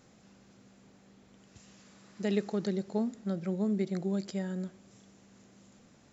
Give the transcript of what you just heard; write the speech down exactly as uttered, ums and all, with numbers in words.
далеко далеко на другом берегу океана